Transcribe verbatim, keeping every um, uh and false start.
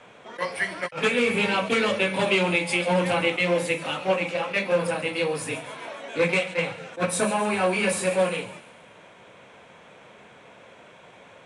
Believing and build up the community out of the music and money can make out of the music. You get me? But somehow we are wasting money.